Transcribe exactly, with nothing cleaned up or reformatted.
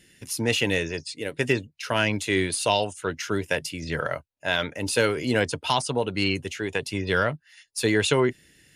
its mission is. It's, you know, Pyth is trying to solve for truth at T zero. Um, and so, you know, it's possible to be the truth at T zero. So you're so